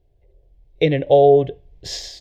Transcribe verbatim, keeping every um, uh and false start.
in an old